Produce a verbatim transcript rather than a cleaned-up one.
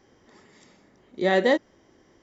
ya then